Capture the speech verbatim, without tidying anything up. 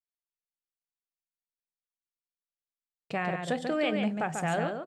Claro, yo estuve el mes pasado